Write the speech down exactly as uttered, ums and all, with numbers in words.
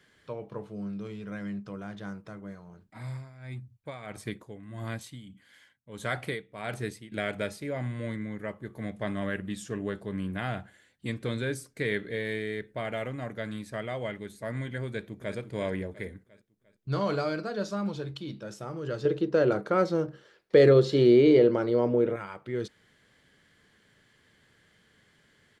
todo profundo y reventó la llanta, weón. Ay, parce, ¿cómo así? O sea que, parce, sí, la verdad sí iba muy, muy rápido como para no haber visto el hueco ni nada. Y entonces, ¿qué? Eh, ¿pararon a organizarla o algo? ¿Están muy lejos de tu casa todavía o qué? No, la verdad ya estábamos cerquita, estábamos ya cerquita de la casa, pero sí, el man iba muy rápido.